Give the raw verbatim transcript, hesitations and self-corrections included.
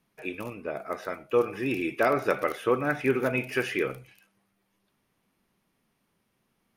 inunda els entorns digitals de persones i organitzacions.